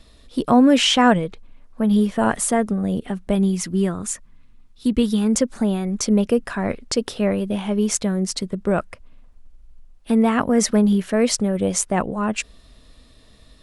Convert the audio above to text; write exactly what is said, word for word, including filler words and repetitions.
He almost shouted when he thought suddenly of Benny's wheels. He began to plan to make a cart to carry the heavy stones to the brook. And that was when he first noticed that watch